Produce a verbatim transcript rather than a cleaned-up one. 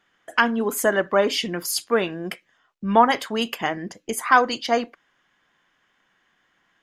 The annual celebration of spring, Monett Weekend, is held each April.